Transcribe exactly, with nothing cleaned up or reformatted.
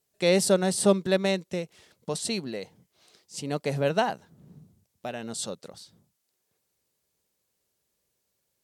que eso no es simplemente posible, sino que es verdad para nosotros.